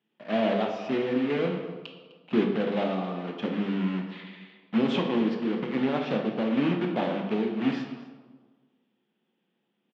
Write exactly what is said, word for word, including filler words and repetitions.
È la serie che per la... Cioè, mh, non so come descrivere, perché mi ha lasciato talmente tante, vis-